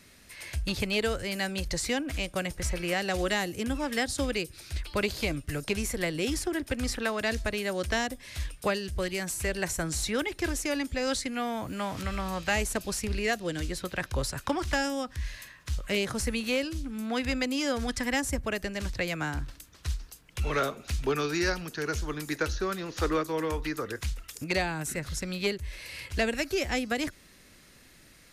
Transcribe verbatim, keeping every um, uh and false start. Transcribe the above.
ingeniero en administración eh, con especialidad laboral. Él nos va a hablar sobre, por ejemplo, qué dice la ley sobre el permiso laboral para ir a votar, cuáles podrían ser las sanciones que recibe el empleador si no, no, no nos da esa posibilidad, bueno, y es otras cosas. ¿Cómo está, eh, José Miguel? Muy bienvenido, muchas gracias por atender nuestra llamada. Hola, buenos días, muchas gracias por la invitación y un saludo a todos los auditores. Gracias, José Miguel. La verdad que hay varias